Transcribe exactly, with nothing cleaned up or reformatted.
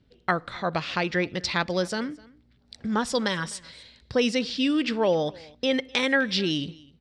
our carbohydrate metabolism. Muscle mass plays a huge role in energy